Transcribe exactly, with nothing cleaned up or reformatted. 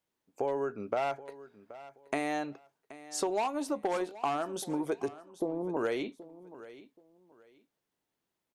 forward and back. And so long as the boy's arms move at the same rate,